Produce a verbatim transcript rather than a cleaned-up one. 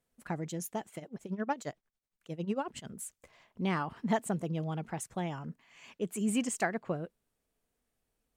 coverages that fit within your budget, giving you options. Now, that's something you'll want to press play on. It's easy to start a quote,